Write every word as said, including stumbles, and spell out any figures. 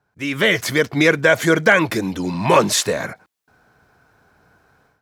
Die Welt wird mir dafür danken, du Monster!